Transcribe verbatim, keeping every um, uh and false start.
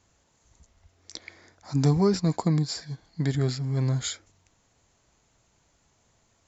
а давай знакомиться березовая наша